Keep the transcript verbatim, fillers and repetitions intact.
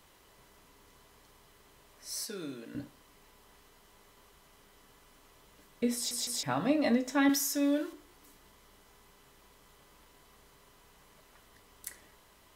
Soon. Is she coming anytime soon?